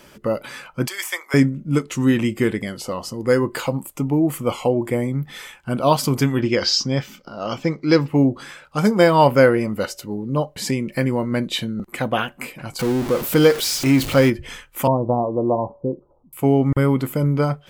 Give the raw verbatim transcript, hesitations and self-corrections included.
But I do think they looked really good against Arsenal. They were comfortable for the whole game, and Arsenal didn't really get a sniff. Uh, I think Liverpool, I think they are very investable. Not seen anyone mention Kabak at all, but Phillips, he's played five out of the last six. For Mill defender.